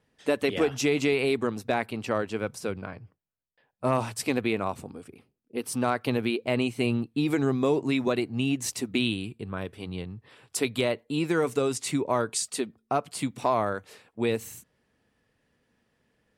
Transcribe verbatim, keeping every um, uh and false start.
that they yeah. put J J Abrams back in charge of episode nine. Oh, it's going to be an awful movie. It's not going to be anything even remotely what it needs to be, in my opinion, to get either of those two arcs to up to par with